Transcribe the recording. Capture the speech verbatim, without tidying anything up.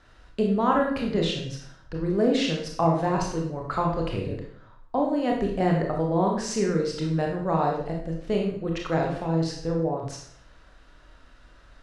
In modern conditions, the relations are vastly more complicated. Only at the end of a long series do men arrive at the thing which gratifies their wants.